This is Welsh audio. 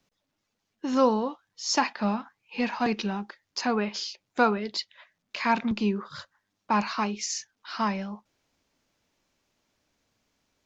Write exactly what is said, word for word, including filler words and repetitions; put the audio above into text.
Ddo, seco, hirhoedlog, tywyll, fywyd, carn giwch, barhaus, haul.